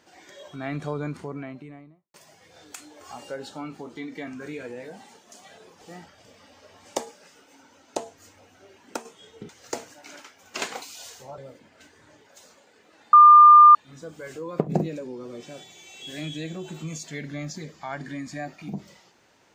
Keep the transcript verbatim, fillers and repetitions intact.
Nine thousand four ninety nine है, आपका discount fourteen के अंदर ही आ जाएगा। ठीक है, इन सब बेडों का फीस अलग होगा भाई साहब। ग्रेन्स देख रहे हो कितनी स्ट्रेट ग्रेन्स है, आठ ग्रेन्स है आपकी।